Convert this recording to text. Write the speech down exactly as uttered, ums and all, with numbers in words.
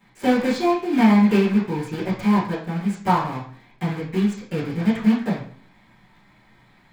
So the Shaggy Man gave the Woozy a tablet from his bottle, and the beast ate it in a twinkling.